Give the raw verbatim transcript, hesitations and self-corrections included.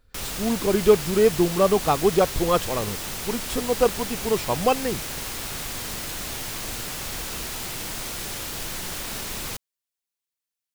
School corridor জুড়ে দোমড়ানো কাগজ আর ঠোঙা ছড়ানো, পরিচ্ছন্নতার প্রতি কোনো সম্মান নেই।